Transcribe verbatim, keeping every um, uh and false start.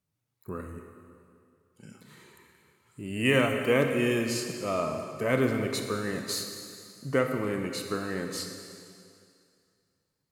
Right. Yeah. Yeah, that is uh, that is an experience. Definitely an experience.